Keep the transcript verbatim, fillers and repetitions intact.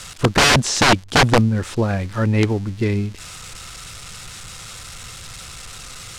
For God's sake, give them their flag, our naval brigade.